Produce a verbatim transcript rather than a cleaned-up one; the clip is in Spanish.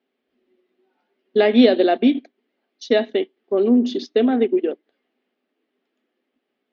La guía de la vid se hace con un sistema de Guyot.